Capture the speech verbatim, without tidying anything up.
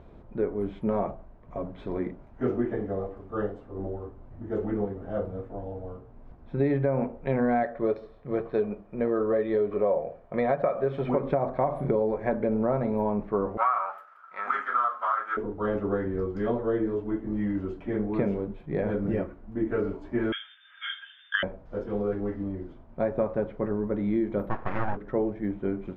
that was not obsolete. Because we can't go out for grants for more, because we don't even have enough for all of our. So these don't interact with, with the newer radios at all? I mean, I thought this was we, what South Coffeyville had been running on for a while. We cannot buy different brands of radios. The only radios we can use is Kenwood's. Kenwood's, yeah. And yeah. Because it's his, that's the only thing we can use. I thought that's what everybody used. I thought the patrols used those.